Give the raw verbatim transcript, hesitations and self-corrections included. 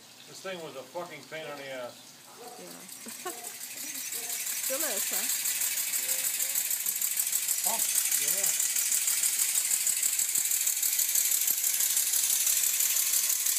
This thing was a fucking pain on the ass. Yeah. Still is, huh? Oh, yeah.